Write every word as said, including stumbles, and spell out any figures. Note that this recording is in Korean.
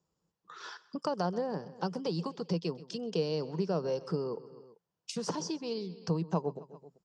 그러니까 나는 아 근데 이것도 되게 웃긴 게 우리가 왜 그 주 사십 일 도입하고 뭐